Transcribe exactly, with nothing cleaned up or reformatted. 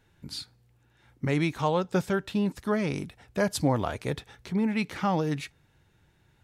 Maybe call it the thirteenth grade. That's more like it. Community college